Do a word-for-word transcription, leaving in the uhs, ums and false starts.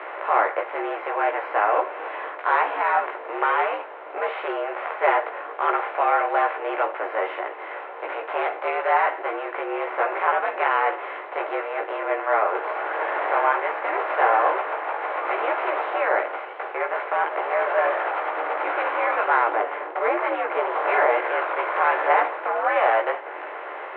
part. It's an easy way to sew. I have my machine set on a far left needle position. If you can't do that, then you can use some kind of a guide to give you even rows. So I'm just going to sew, and you can hear it. Hear the fun, hear the, you can hear the bobbin. The reason you can hear it is because that thread